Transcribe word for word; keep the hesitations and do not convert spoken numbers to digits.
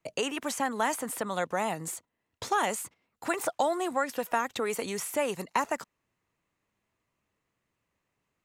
eighty percent less than similar brands. Plus, Quince only works with factories that use safe and ethical